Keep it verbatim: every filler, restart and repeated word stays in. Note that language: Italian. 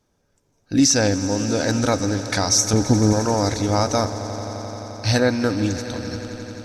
Lisa Hammond è entrata nel cast come una nuova arrivata Helen Milton.